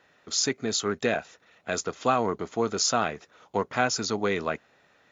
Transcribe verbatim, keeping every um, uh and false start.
sickness or death, as the flower before the scythe, or passes away like